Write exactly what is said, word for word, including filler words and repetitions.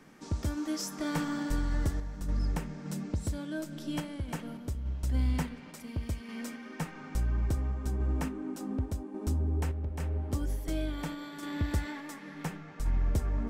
¿Dónde estás? Solo quiero verte. Bucear